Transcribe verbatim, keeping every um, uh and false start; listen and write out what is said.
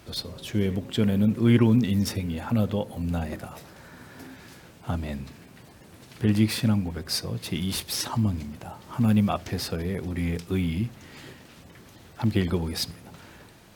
주의 목전에는 의로운 인생이 하나도 없나이다. 아멘. 벨직 신앙고백서 제이십삼 항입니다. 하나님 앞에서의 우리의 의 함께 읽어보겠습니다.